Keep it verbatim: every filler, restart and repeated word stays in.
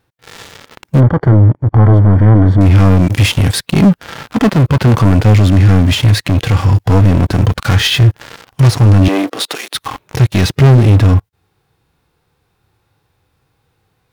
No a potem porozmawiamy z Michałem Wiśniewskim, a potem po tym komentarzu z Michałem Wiśniewskim trochę opowiem o tym podcaście oraz o nadziei po stoicku. Taki jest plan i do